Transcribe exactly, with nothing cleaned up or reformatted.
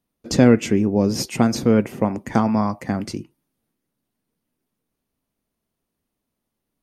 The territory was transferred from Kalmar County.